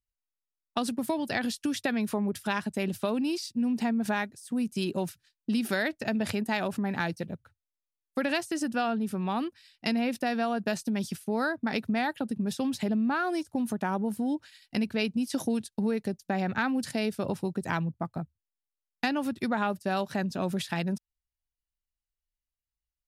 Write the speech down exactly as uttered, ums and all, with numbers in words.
Als ik bijvoorbeeld ergens toestemming voor moet vragen telefonisch, noemt hij me vaak sweetie of lieverd en begint hij over mijn uiterlijk. Voor de rest is het wel een lieve man en heeft hij wel het beste met je voor, maar ik merk dat ik me soms helemaal niet comfortabel voel en ik weet niet zo goed hoe ik het bij hem aan moet geven of hoe ik het aan moet pakken. En of het überhaupt wel grensoverschrijdend